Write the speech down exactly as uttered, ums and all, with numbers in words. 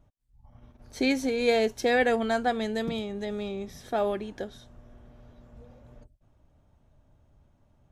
Sí, sí, es chévere, es una también de, mi, de mis favoritos.